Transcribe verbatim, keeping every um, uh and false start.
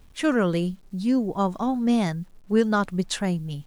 Surely you of all men will not betray me.